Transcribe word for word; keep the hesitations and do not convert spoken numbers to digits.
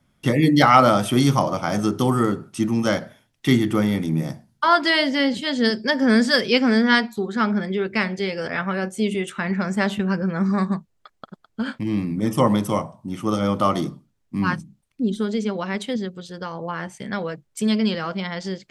钱人家的学习好的孩子都是集中在这些专业里面。哦，对对，确实，那可能是，也可能是他祖上可能就是干这个的，然后要继续传承下去吧，可能。嗯，没错儿没错儿，你说的很有道理。哇，嗯，你说这些我还确实不知道。哇塞，那我今天跟你聊天还是